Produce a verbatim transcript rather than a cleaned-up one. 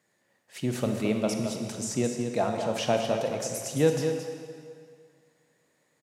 Viel von dem, was mich interessiert, gar nicht auf Schallplatte existiert.